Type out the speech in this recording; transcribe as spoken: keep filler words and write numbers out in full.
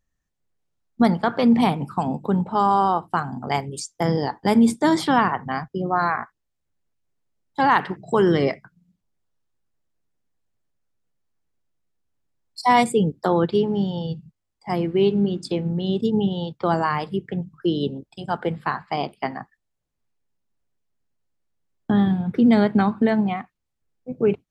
เหมือนก็เป็นแผนของคุณพ่อฝั่งแลนนิสเตอร์อะแลนนิสเตอร์ฉลาดนะพี่ว่าฉลาดทุกคนเลยอะใช่สิงโตที่มีไทวินมีเจมมี่ที่มีตัวร้ายที่เป็นควีนที่เขาเป็นฝาแฝดกันอะเออพี่เนิร์ดเนาะเรื่องเนี้ยไม่คุย